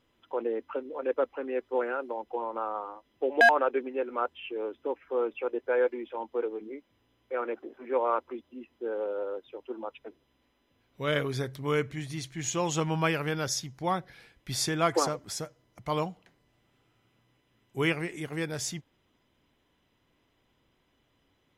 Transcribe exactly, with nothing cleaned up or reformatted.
On est on n'est pas premier pour rien, donc on a, pour moi, on a dominé le match, euh, sauf euh, sur des périodes où ils sont un peu revenus, et on est toujours à plus dix euh, sur tout le match. Ouais, vous êtes ouais, plus dix, plus onze, à un moment ils reviennent à six points, puis c'est là que ça, ça... Pardon? Oui, ils reviennent à six